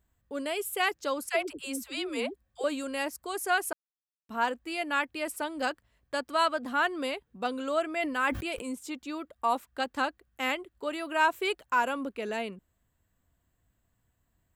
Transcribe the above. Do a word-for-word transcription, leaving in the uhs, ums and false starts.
उन्नैस सए चौंसठि ईस्वीमे ओ यूनेस्कोसँ सम्मानित भारतीय नाट्य सङ्घक तत्वावधानमे बंगलौरमे नाट्य institute of Kathak and choreographic आरम्भ कयलनि।